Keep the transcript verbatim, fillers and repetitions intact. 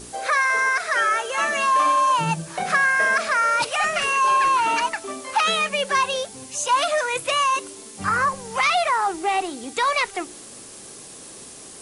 Ha ha, you're it! Ha ha, you're it! Hey, everybody! Shay, who is it? All right already. You don't have to...